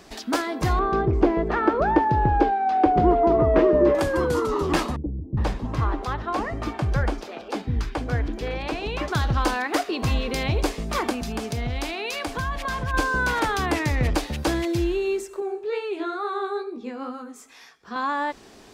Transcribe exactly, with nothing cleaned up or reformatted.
My dog says, "Oh." Hot Mudhar, birthday, birthday, Mudhar, happy B-Day, happy B-Day, Hot Mudhar. Feliz cumpleaños, Pod.